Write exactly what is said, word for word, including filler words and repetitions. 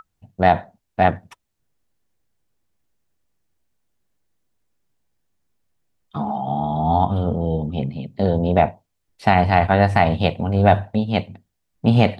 แบบแบบอ๋อเออเออเห็นเห็นเออมีแบบใช่ใช่เขาจะใส่เห็ดบางทีแบบมีเห็ดมีเห็ด